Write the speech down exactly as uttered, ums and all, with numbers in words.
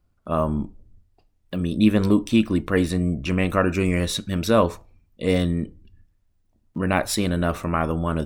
Um, I mean, even Luke Kuechly praising Jermaine Carter Junior himself, and we're not seeing enough from either one of